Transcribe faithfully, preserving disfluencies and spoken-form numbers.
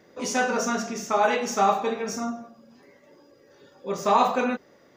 इस तरह से इसकी सारे की साफ करी कर और साफ करने